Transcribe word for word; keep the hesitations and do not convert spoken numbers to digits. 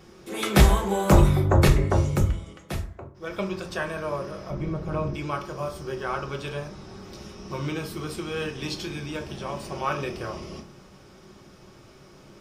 Welcome to the channel. और अभी मैं खड़ा हूँ डी मार्ट के पास। सुबह के आठ बज रहे हैं। मम्मी ने सुबह सुबह लिस्ट दे दिया कि जाओ सामान लेके आओ।